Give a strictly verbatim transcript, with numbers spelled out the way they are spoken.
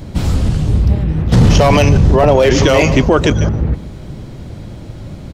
Shaman, run away from me. Keep working.